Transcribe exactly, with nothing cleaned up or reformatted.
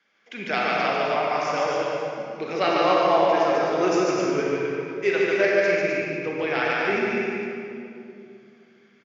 Sometimes I find myself, because I love politics, I listen to it, it affecting the way I think.